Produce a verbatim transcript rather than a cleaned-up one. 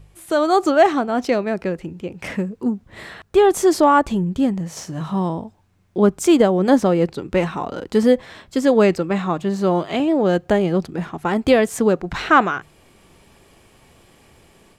什么都准备好，然后结果没有给我停电，可恶。第二次说要停电的时候，我记得我那时候也准备好了，就是就是我也准备好，就是说诶我的灯也都准备好，反正第二次我也不怕嘛。